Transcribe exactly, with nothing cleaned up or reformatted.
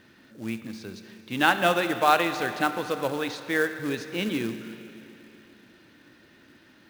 weaknesses. Do you not know that your bodies are temples of the Holy Spirit who is in you,